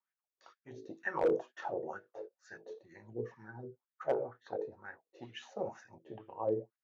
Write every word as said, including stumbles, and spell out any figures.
"It's the emerald talent," said the Englishman. "Perhaps that he might teach something to the boy."